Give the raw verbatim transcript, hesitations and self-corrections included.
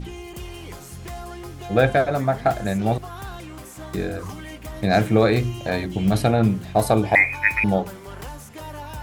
والله فعلا معاك حق، لان معظم يعني عارف اللي هو ايه، آه، يكون مثلا حصل حاجه في الموقف